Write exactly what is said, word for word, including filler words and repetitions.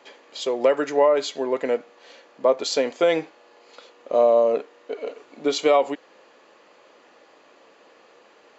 So leverage wise, we're looking at about the same thing. Uh, this valve, we